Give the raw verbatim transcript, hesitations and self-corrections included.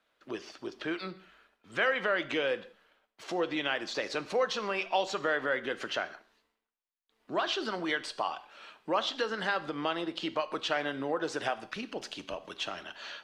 with, with Putin. Very, very good for the United States. Unfortunately, also very, very good for China. Russia's in a weird spot. Russia doesn't have the money to keep up with China, nor does it have the people to keep up with China.